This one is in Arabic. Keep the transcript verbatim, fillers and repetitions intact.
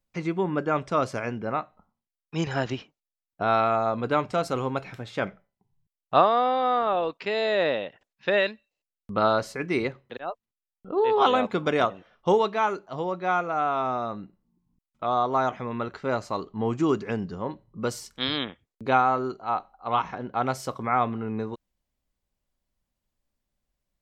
حيجيبون مدام توسة عندنا. مين هذه؟ آه مدام توسة اللي هو متحف الشمع. اه اوكي فين؟ بالسعودية. الرياض؟ والله يمكن بالرياض. هو قال هو قال آه آه الله يرحمه الملك فيصل موجود عندهم بس مم. قال آه راح انسق معاهم انه